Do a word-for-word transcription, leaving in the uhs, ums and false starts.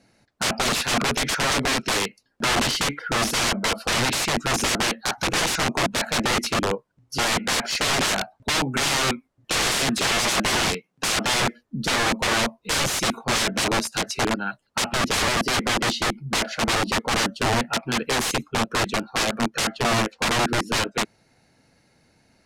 আপনার সাম্প্রতিক সময়গুলোতে প্রাদেশিক রিজার্ভ বা ফরেন এক্সচেঞ্জ রিজার্ভের এতটাই সংকট দেখা দিয়েছিল যে ব্যবসায়ীরা অগ্রিম জমা না দিয়ে তাদের জন্য কোনো এলসি খোলার ব্যবস্থা ছিল না। আপনি জানেন যে বৈদেশিক ব্যবসা বাণিজ্য করার জন্য আপনার এলসি খোলা প্রয়োজন হয় এবং তার জন্য ফরেন রিজার্ভ